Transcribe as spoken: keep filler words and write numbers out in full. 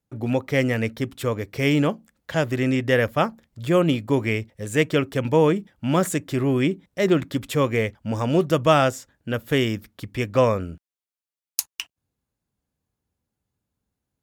Ngumo Kenya nĩ Kipchoge Keino, Catherine Ndereba, Johnny Ngugi, Ezekiel Kemboi, Mercy Kirui, Eliud Kipchoge, Mohamud Abbas na Faith Kipyegon.